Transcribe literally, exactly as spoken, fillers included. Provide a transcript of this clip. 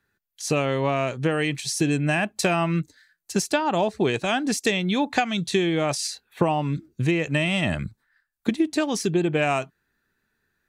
So uh, very interested in that. Um, to start off with, I understand you're coming to us from Vietnam. Could you tell us a bit about